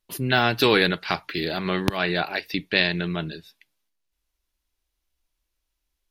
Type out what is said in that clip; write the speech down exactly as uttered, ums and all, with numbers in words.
Ofnadwy yn y papur a Maria aeth i ben y mynydd.